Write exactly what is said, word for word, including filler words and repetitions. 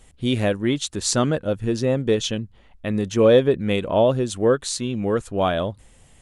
He had reached the summit of his ambition, and the joy of it made all his work seem worthwhile.